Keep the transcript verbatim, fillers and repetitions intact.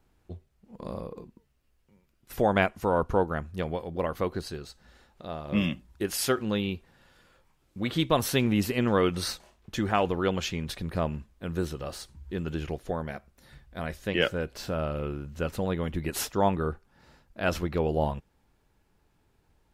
uh, format for our program, you know, what, what our focus is. Uh, mm. It's certainly, we keep on seeing these inroads to how the real machines can come and visit us in the digital format. And I think yep. that uh, that's only going to get stronger as we go along.